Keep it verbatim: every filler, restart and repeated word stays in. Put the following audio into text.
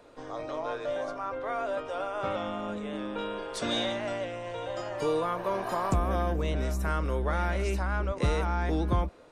I know that it is my brother, yeah. Twin. Who I'm gon' call when it's time to ride? Who gon'